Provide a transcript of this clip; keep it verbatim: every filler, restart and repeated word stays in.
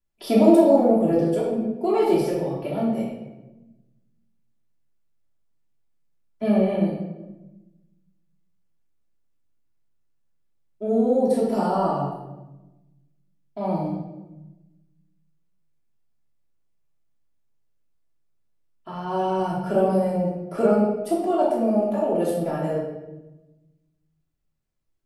기본적으로는 그래도 조금 꾸며져 있을 것 같긴 한데. 응, 응. 오, 좋다. 어. 아, 그러면은 그런 촛불 같은 경우는 따로 우리가 준비 안 해도